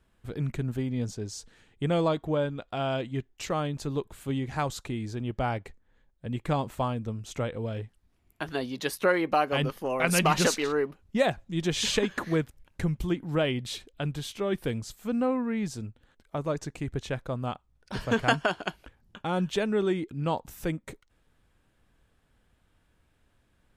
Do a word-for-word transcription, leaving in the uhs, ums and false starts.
inconveniences. You know, like when uh, you're trying to look for your house keys in your bag and you can't find them straight away. And then you just throw your bag on and, the floor and, and smash you just, up your room. Yeah, you just shake with complete rage and destroy things for no reason. I'd like to keep a check on that if I can. And generally not think